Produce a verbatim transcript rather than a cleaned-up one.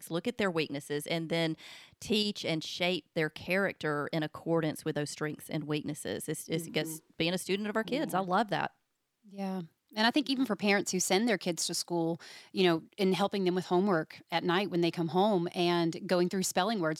look at their weaknesses, and then teach and shape their character in accordance with those strengths and weaknesses. It's, it's mm-hmm. just being a student of our kids. Yeah. I love that. Yeah. And I think even for parents who send their kids to school, you know, in helping them with homework at night when they come home and going through spelling words,